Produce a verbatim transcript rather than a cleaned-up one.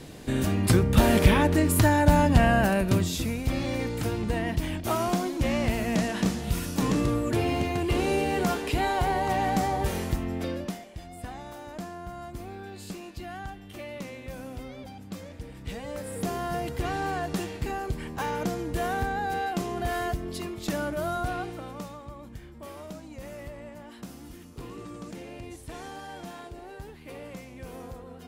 두 팔 가득 사랑하고 싶은데 oh yeah 우린 이렇게 사랑을 시작해요 햇살 가득한 아름다운 아침처럼 oh yeah 우리 사랑을 해요